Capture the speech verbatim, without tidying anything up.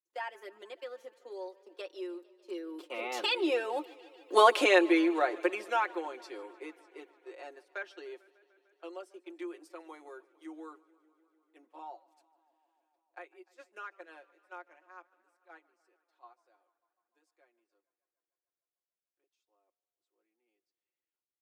that is a manipulative tool to get you to can continue. Be. Well, it can be, right, but he's not going to. It's it, and especially if, unless he can do it in some way where you're involved. I, it's just not gonna. It's not gonna happen. This guy needs to toss out. This guy needs a bitch slap. Is what he needs.